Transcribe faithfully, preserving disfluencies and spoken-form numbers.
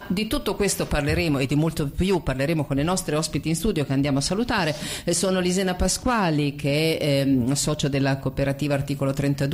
Di tutto questo parleremo e di molto più parleremo con le nostre ospiti in studio che andiamo a salutare. Sono Lisena Pasquali, che è eh, socio della cooperativa Articolo trentadue